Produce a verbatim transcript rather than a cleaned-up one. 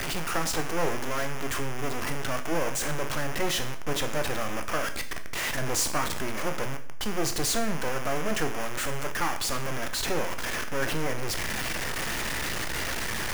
He crossed a glade lying between Little Hintock Woods and the plantation which abutted on the park, and the spot being open, he was discerned there by Winterbourne from the copse on the next hill, where he and his